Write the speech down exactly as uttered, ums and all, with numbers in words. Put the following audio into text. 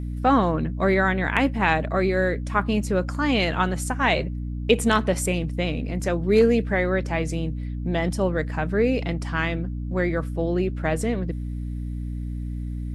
phone or you're on your iPad or you're talking to a client on the side, it's not the same thing. And so really prioritizing mental recovery and time where you're fully present with